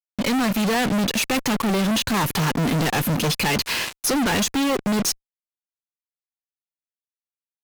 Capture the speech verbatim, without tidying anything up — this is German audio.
immer wieder mit spektakulären Straftaten in der Öffentlichkeit, zum Beispiel mit